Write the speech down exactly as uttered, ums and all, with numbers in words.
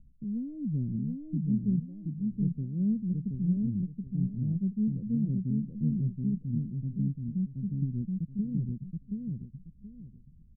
Why then should we go back if the world looks upon us as ravages of religion and as agents against constituted authority?